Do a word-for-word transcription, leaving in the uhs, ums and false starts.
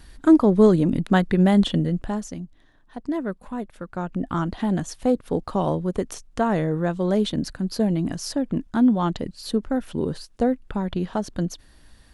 Uncle William, it might be mentioned in passing, had never quite forgotten Aunt Hannah's fateful call with its dire revelations concerning a certain unwanted, superfluous third-party husband's